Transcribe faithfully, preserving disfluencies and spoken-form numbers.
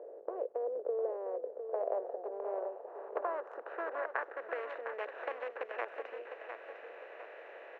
I am glad, I answered demurely. I have secured your approbation in that tender capacity.